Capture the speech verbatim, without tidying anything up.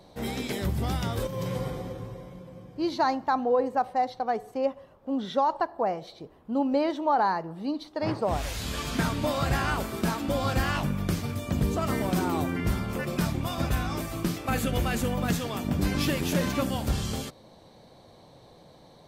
E já em Tamoios, a festa vai ser com Jota Quest, no mesmo horário, vinte e três horas. Na moral, na moral, só na moral. Na moral. Mais uma, mais uma, mais uma. Shake, shake, come on.